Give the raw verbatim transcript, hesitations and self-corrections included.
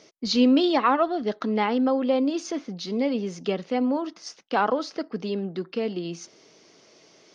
Jimmy yeɛreḍ ad iqenneɛ imawlan-is ad t-ǧǧen ad yezger tamurt s tkeṛṛust akked yimddukal-is.